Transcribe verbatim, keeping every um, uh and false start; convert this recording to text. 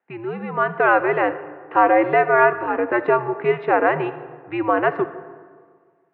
तिनूय विमानतळावेल्यान थारायल्ल्या वेळार भारताच्या मुखेल शारांनी विमानां सुट